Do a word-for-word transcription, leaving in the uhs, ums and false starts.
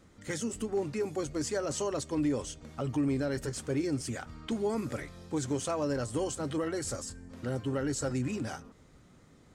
Jesús tuvo un tiempo especial a solas con Dios. Al culminar esta experiencia, tuvo hambre, pues gozaba de las dos naturalezas, la naturaleza divina